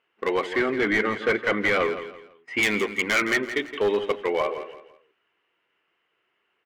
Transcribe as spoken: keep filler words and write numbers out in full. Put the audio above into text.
aprobación debieron ser cambiados, siendo finalmente todos aprobados.